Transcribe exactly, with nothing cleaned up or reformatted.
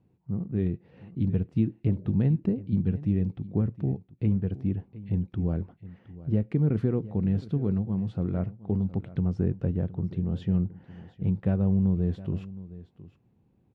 ¿no? De invertir en tu mente, invertir en tu cuerpo e invertir en tu alma. ¿Y a qué me refiero con esto? Bueno, vamos a hablar con un poquito más de detalle a continuación en cada uno de estos